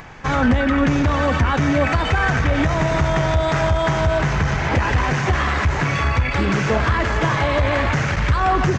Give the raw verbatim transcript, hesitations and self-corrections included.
眠りの旅を捧げよう。やがった君と明日へ青く